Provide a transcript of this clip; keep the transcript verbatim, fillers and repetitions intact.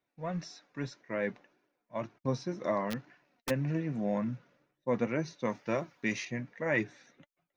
Once prescribed, orthoses are generally worn for the rest of the patient's life.